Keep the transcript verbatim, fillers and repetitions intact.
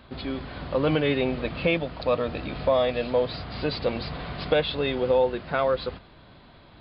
to eliminating the cable clutter that you find in most systems, especially with all the power supply.